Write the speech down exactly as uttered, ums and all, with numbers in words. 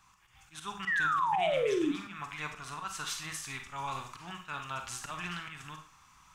Изогнутые углубления между ними могли образоваться вследствие провалов грунта над сдавленными внутрь